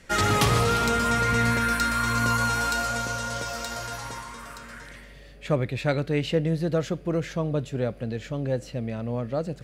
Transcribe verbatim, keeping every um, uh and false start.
সবাইকে স্বাগত এশিয়া নিউজে। দর্শক, পুরো সংবাদ জুড়ে আপনাদের সঙ্গে আছি আমি আনোয়ার রাজ।